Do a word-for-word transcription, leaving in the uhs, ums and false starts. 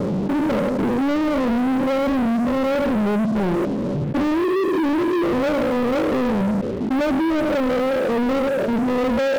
Maybe